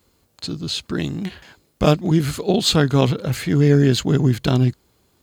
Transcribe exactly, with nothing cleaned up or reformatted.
to the spring. But we've also got a few areas where we've done